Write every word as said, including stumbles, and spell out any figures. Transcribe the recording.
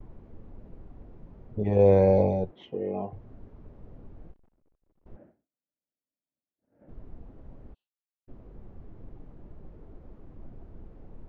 Yeah, true.